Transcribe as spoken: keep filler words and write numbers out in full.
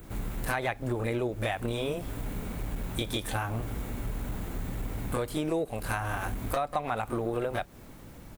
ถ้าอยากอยู่ในลูปแบบนี้อีกกี่ครั้งโดยที่ลูกของทาก็ต้องมารับรู้เรื่องแบบ